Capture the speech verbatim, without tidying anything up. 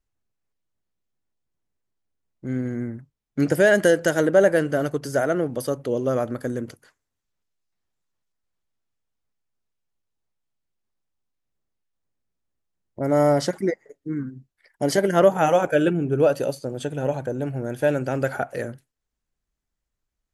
امم انت فعلا، انت انت خلي بالك، انت انا كنت زعلان واتبسطت والله بعد ما كلمتك. انا شكلي مم. انا شكلي هروح هروح اكلمهم دلوقتي اصلا، انا شكلي هروح اكلمهم يعني، فعلا انت عندك حق يعني.